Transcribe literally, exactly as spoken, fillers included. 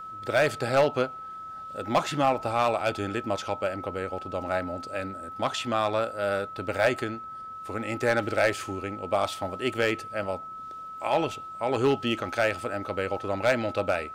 bedrijven te helpen het maximale te halen uit hun lidmaatschap bij M K B Rotterdam Rijnmond en het maximale uh, te bereiken voor hun interne bedrijfsvoering op basis van wat ik weet en wat alles, alle hulp die je kan krijgen van M K B Rotterdam Rijnmond daarbij.